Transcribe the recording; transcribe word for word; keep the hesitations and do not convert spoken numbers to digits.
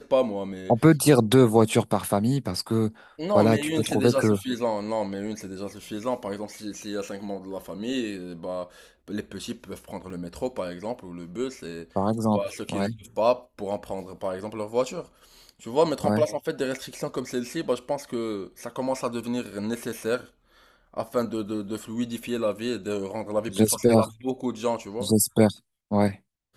pas moi, mais On peut dire deux voitures par famille parce que, non, voilà, mais tu une peux c'est trouver déjà que, suffisant. Non, mais une c'est déjà suffisant. Par exemple, si- s'il y a cinq membres de la famille, euh, bah, les petits peuvent prendre le métro, par exemple, ou le bus, et par bah, exemple, ceux qui ne ouais, peuvent pas pourront prendre, par exemple, leur voiture. Tu vois, mettre en ouais, place en fait des restrictions comme celle-ci, bah, je pense que ça commence à devenir nécessaire afin de, de, de fluidifier la vie et de rendre la vie plus facile à j'espère, beaucoup de gens, tu vois. j'espère, ouais.